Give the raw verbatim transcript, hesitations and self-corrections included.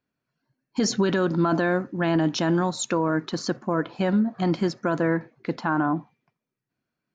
His widowed mother ran a general store to support him and his brother Gaetano.